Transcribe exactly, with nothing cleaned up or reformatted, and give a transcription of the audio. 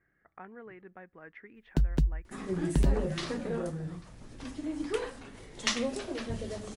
unrelated by blood treat each other like